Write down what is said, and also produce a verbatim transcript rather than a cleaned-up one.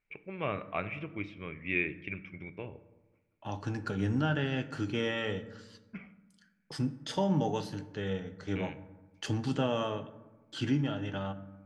조금만 안 휘젓고 있으면 위에 기름 둥둥 떠. 아, 그니까 옛날에 그게 군- 처음 먹었을 때 그게 응. 막 전부 다 기름이 아니라